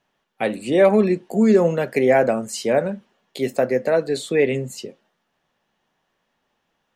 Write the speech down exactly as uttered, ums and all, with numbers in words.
Al viejo le cuida una criada anciana que está detrás de su herencia.